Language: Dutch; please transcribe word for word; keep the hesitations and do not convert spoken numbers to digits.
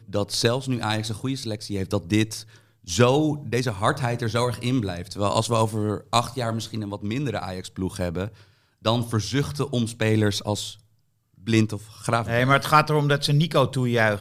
dat zelfs nu Ajax een goede selectie heeft, dat dit zo, deze hardheid er zo erg in blijft. Terwijl als we over acht jaar misschien een wat mindere Ajax-ploeg hebben, dan verzuchten om spelers als Blind of Graaf. Nee, maar het gaat erom dat ze Nico toejuichen.